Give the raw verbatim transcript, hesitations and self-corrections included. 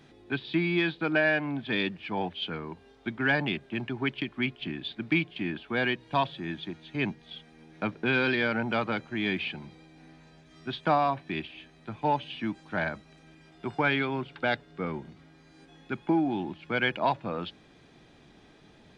The sea is the land's edge also, the granite into which it reaches, the beaches where it tosses its hints of earlier and other creation. The starfish, the horseshoe crab, the whale's backbone, the pools where it offers